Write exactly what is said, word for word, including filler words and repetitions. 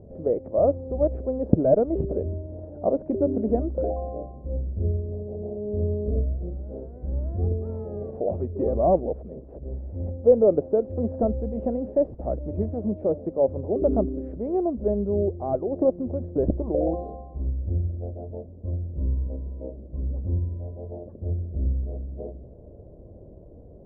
weg was. So weit springen ist leider nicht drin. Aber es gibt natürlich einen Trick. Boah, wie der im Arm aufnimmt. Wenn du an das Seil springst, kannst du dich an ihm festhalten. Mit Hilfe vom Joystick rauf und runter kannst du schwingen und wenn du A loslassen drückst, lässt du los.